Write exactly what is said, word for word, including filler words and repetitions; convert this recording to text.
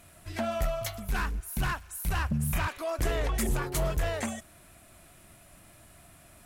Sa, sa, sa, sa côté, sa côté.